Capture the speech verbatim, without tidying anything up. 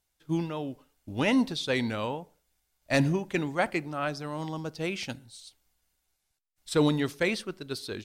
who know when to say no, and who can recognize their own limitations. So when you're faced with the decision